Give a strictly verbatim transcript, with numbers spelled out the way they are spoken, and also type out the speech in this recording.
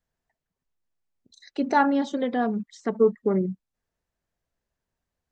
কিন্তু আমি আসলে এটা সাপোর্ট করি।